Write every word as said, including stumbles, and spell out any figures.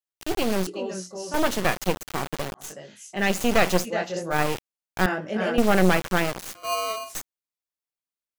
achieving those goals, so much of that takes confidence. And I see that just left and right um, in um, any one of my clients.